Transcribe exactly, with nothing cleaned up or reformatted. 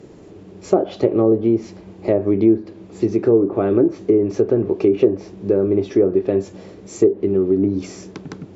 Such technologies have reduced physical requirements in certain vocations, the Ministry of Defence said in a release.